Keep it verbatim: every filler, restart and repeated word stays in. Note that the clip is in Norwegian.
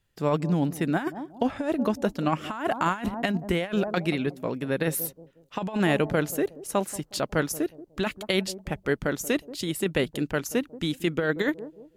Utvalg noensinne, og hør godt etter nå. Her er en del av grillutvalget deres. Habanero-pølser, salsiccia-pølser, black-aged pepper-pølser, cheesy bacon-pølser, beefy burger,